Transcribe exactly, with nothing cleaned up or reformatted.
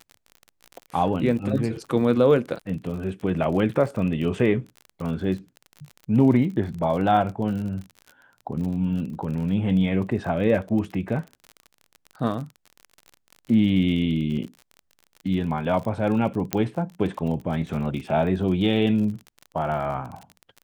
Ah, Y bueno, entonces, entonces, ¿cómo es la vuelta? entonces, pues la vuelta hasta donde yo sé, entonces Nuri les va a hablar con, con un, con un ingeniero que sabe de acústica Ah, y, y el man le va a pasar una propuesta, pues como para insonorizar eso bien, para,